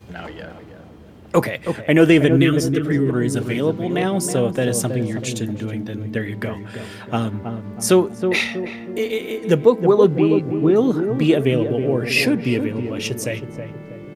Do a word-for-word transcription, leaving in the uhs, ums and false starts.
now yet. Okay. okay. I know they've announced that the pre-order is available now, so if that is something you're interested in doing, then there you go. Um, so so it, it, the book will be will be available, or should be available, I should say,